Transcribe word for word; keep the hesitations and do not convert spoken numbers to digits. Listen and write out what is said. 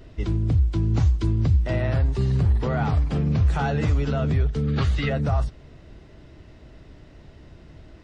And we're out. Kylie, we love you. We'll see you at the hospital.